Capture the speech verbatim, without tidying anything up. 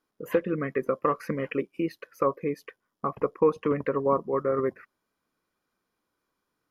The settlement is approximately east-southeast of the post-Winter War border with France.